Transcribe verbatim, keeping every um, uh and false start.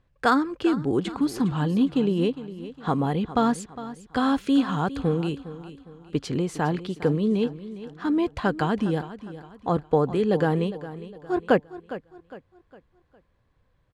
کام کے بوجھ کو سنبھالنے کے لیے ہمارے پاس کافی ہاتھ ہوں گے۔ پچھلے سال کی کمی نے ہمیں تھکا دیا اور پودے لگانے اور کٹ